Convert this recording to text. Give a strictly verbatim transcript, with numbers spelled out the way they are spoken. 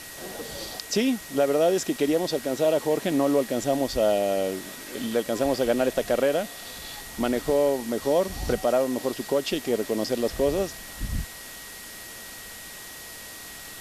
Sí, la verdad es que queríamos alcanzar a Jorge, no lo alcanzamos a, le alcanzamos a ganar esta carrera. Manejó mejor, prepararon mejor su coche, hay que reconocer las cosas.